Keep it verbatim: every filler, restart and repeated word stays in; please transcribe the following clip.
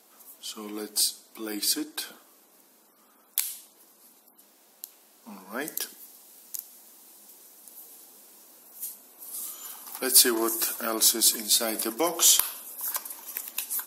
So let's place it. Alright. Let's see what else is inside the box.